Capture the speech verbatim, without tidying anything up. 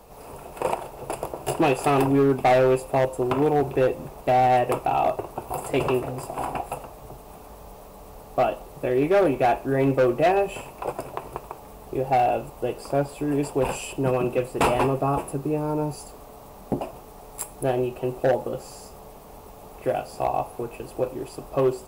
Might sound weird, but I always felt a little bit bad about taking this off. But there you go, you got Rainbow Dash. You have the accessories, which no one gives a damn about, to be honest. Then you can pull this dress off, which is what you're supposed